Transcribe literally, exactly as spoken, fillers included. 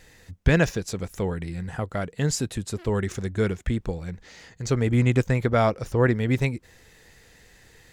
benefits of authority and how God institutes authority for the good of people. And and so maybe you need to think about authority. Maybe think